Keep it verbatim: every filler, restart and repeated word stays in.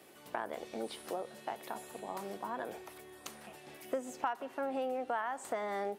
about an inch float effect off the wall on the bottom. This is Poppy from Hang Your Glass, and